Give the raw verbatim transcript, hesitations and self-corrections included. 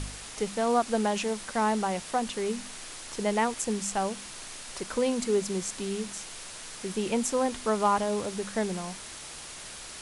to fill up the measure of crime by effrontery, to denounce himself, to cling to his misdeeds, is the insolent bravado of the criminal.